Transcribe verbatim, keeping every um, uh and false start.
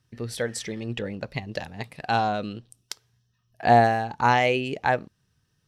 people who started streaming during the pandemic. Um, uh, I, I